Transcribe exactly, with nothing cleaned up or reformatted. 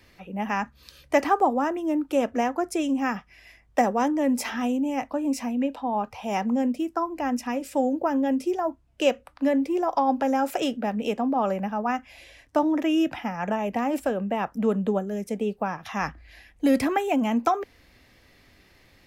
นะคะแต่ถ้าบอกว่ามีเงินเก็บแล้วก็จริงค่ะแต่ว่าเงินใช้เนี่ยก็ยังใช้ไม่พอแถมเงินที่ต้องการใช้สูงกว่าเงินที่เราเก็บเงินที่เราออมไปแล้วซะอีกแบบนี้เอ๋ต้องบอกเลยนะคะว่าต้องรีบหารายได้เสริมแบบด่วนๆเลยจะดีกว่าค่ะหรือถ้าไม่อย่างนั้นต้อง